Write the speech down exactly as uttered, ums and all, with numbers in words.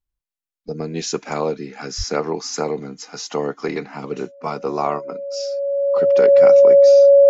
The municipality has several settlements historically inhabited by the Lauermans, crypto-Catholics.